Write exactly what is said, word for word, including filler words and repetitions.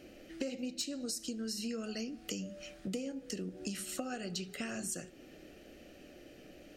Permitimos que nos violentem dentro e fora de casa?